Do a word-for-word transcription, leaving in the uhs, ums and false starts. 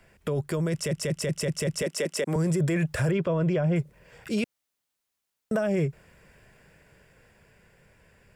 Tokyo में चे चे चे चे चे चे चे चे मुंहिंजी दिलि ठरी पवंदी आहे। इहो आहे